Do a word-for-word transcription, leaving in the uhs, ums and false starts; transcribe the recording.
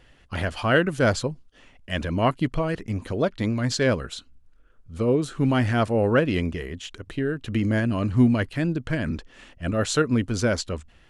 I have hired a vessel, and am occupied in collecting my sailors. Those whom I have already engaged appear to be men on whom I can depend, and are certainly possessed of